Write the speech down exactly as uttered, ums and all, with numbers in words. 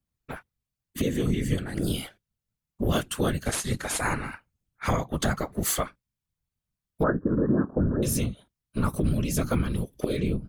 na vivyo hivyo na nyie. Watu walikasirika sana, hawakutaka kufa. Walitembelea Komrezi na kumuuliza kama ni ukweli